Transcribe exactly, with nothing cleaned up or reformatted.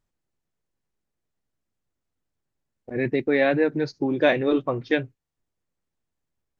अरे तेरे को याद है अपने स्कूल का एनुअल फंक्शन?